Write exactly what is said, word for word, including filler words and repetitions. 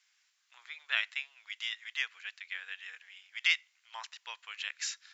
moving back, I think we did we did a project together, didn't we? We did multiple projects.